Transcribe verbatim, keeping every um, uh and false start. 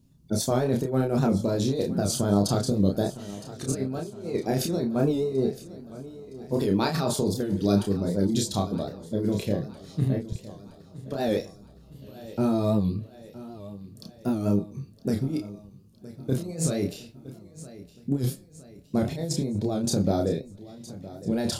That's fine. If they want to know how to budget, that's fine. I'll talk to them about that. Because like money, I feel like money. Okay, my household is very blunt with money. Like we just talk about it. Like we don't care. Right? But um, um, like we. The thing is like with my parents being blunt about it. When I talk